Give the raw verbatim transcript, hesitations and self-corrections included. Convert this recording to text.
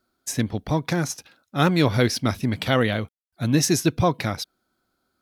Simple Podcast. I'm your host, Matthew Macario, and this is the podcast